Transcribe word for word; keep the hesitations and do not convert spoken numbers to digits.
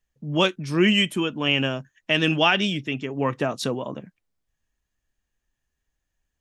what drew you to Atlanta, and then why do you think it worked out so well there?